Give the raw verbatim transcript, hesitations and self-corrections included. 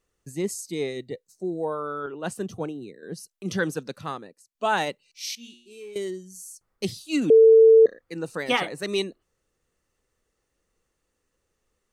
existed for less than twenty years in terms of the comics, but she is a huge in the franchise. Yeah. I mean,